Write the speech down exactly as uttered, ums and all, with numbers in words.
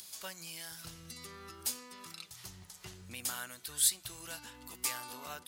compagnia. Mi mano in tu cintura, copiando a